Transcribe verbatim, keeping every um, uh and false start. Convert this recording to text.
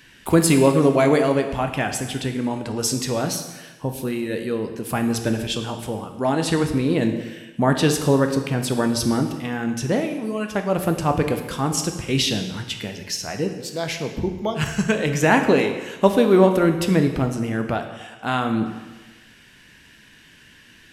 Quincy, welcome to the Why Wait Elevate podcast. Thanks for taking a moment to listen to us. Hopefully that you'll find this beneficial and helpful. Ron is here with me, and March is Colorectal Cancer Awareness Month, and today we want to talk about a fun topic of constipation. Aren't you guys excited? It's National Poop Month. Exactly. Hopefully we won't throw too many puns in here, but um,